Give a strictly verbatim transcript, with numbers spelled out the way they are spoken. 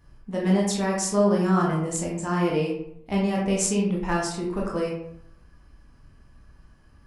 The minutes drag slowly on in this anxiety, and yet they seem to pass too quickly.